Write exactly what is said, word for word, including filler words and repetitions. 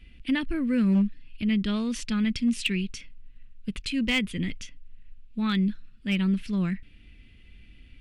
An upper room in a dull Stoniton street, with two beds in it, one laid on the floor.